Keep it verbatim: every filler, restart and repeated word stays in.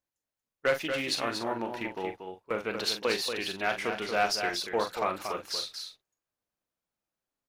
Refugees are normal people who have been displaced due to natural disasters or conflicts.